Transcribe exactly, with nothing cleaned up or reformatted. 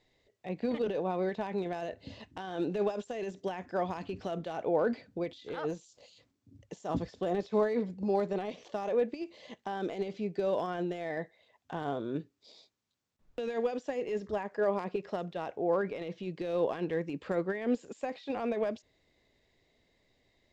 I Googled it while we were talking about it. Um, the website is black girl hockey club dot org, which oh. is self-explanatory more than I thought it would be. Um, and if you go on there, um, so their website is black girl hockey club dot org. And if you go under the programs section on their website,